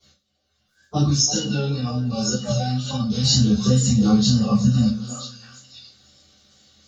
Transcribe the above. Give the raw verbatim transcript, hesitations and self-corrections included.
What we said early on was a firm foundation replacing the original of the universe.